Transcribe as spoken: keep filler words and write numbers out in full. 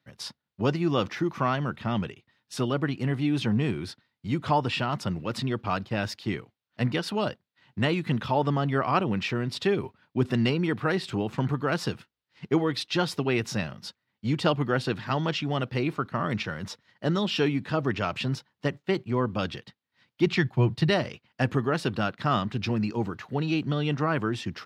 Whether you love true crime or comedy, celebrity interviews or news, you call the shots on what's in your podcast queue. And guess what? Now you can call them on your auto insurance too with the Name Your Price tool from Progressive. It works just the way it sounds. You tell Progressive how much you want to pay for car insurance, and they'll show you coverage options that fit your budget. Get your quote today at Progressive dot com to join the over twenty-eight million drivers who... Tr-